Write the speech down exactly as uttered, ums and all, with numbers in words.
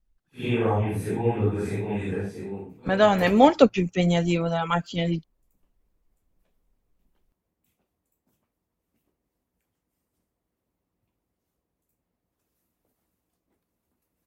fino a un secondo, due secondi, tre secondi. Madonna, è molto più impegnativo della macchina di...